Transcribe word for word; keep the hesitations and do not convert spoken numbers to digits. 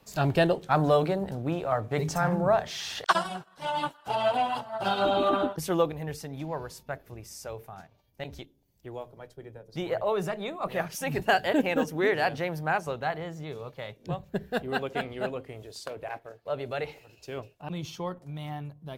I'm Kendall. I'm Logan, and we are Big, Big Time, Time Rush. Mister Logan Henderson, you are respectfully so fine. Thank you. You're welcome. I tweeted that this the, morning. Oh, is that you? Okay, yeah. I was thinking that Ed handle's weird. At James Maslow, that is you. Okay. Well, you were looking. You were looking just so dapper. Love you, buddy. Love you too. I'm the short man that